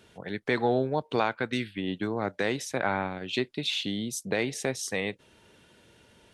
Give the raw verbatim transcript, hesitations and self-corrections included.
Ele pegou uma placa de vídeo, a dez, a G T X dez sessenta.